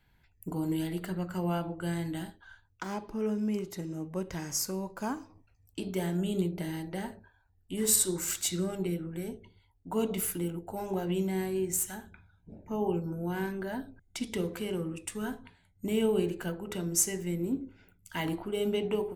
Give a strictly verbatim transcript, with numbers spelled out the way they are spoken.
ng'ono yali kabaka wa Buganda, Apollo Milton Obote asooka, Idi Amin Dada, Yusuf Kironderule, Godfrey Lukongwa Binayisa, Paul Muwanga, Tito Okello Lutwa ne Yoweri Kaguta Museveni alikulembedde